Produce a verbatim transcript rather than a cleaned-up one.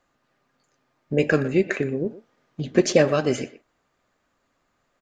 Mais comme vu plus haut, il peut y avoir des échos.